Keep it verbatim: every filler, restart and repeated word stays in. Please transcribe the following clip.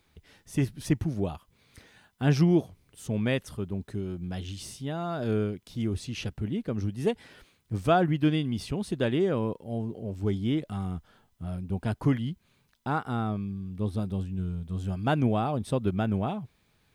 ses, ses pouvoirs. Un jour, son maître, donc euh, magicien, euh, qui est aussi chapelier, comme je vous disais, va lui donner une mission, c'est d'aller euh, en, envoyer un, un, donc un colis à un, dans, un, dans, une, dans un manoir, une sorte de manoir,